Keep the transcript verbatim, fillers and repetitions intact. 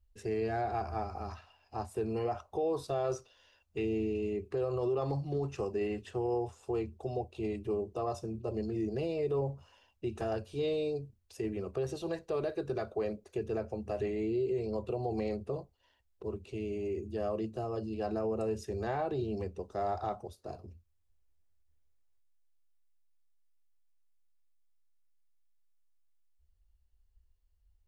empecé a, a- a- a hacer nuevas cosas, eh, pero no duramos mucho. De hecho, fue como que yo estaba haciendo también mi dinero y cada quien se vino. Pero esa es una historia que te la cuen- que te la contaré en otro momento, porque ya ahorita va a llegar la hora de cenar y me toca acostarme.